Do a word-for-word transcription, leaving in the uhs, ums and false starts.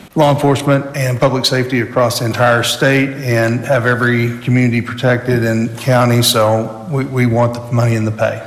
law enforcement and public safety across the entire state and have every community protected in county. So we, we want the money in the pay.